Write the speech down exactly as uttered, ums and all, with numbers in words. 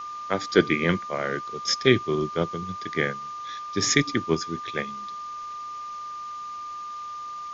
After the empire got stable government again, the city was reclaimed.